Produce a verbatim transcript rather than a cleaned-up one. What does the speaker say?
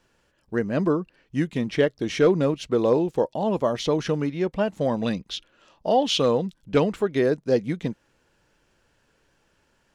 Remember, you can check the show notes below for all of our social media platform links. Also, don't forget that you can